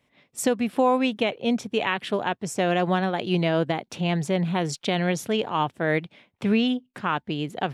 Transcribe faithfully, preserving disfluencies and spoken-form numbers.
So before we get into the actual episode, I want to let you know that Tamsin has generously offered three copies of